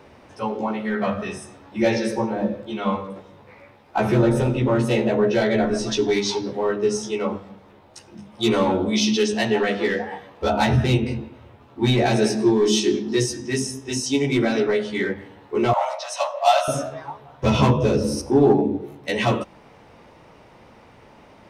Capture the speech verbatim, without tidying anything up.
don't want to hear about this. You guys just want to, you know, I feel like some people are saying that we're dragging out the situation, or this, you know, you know, we should just end it right here. But I think we as a school should, this, this, this unity rally right here will not only just help us, but help the school and help